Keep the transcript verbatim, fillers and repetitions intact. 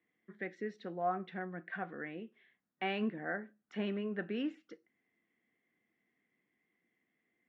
fixes to long-term recovery, anger, taming the beast,